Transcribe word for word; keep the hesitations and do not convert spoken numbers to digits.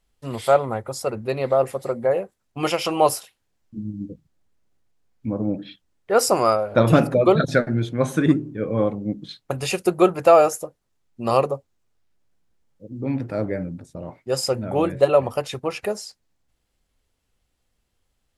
انه فعلا هيكسر الدنيا بقى الفتره الجايه، ومش عشان مصري. مرموش. يا اسطى، ما انت طبعا شفت انت قصدك الجول؟ عشان مش مصري يبقى مرموش. انت شفت الجول بتاعه يا اسطى النهارده؟ الجون بتاعه جامد بصراحة. يا اسطى لا الجول ده ماشي. لو ما خدش بوشكاس.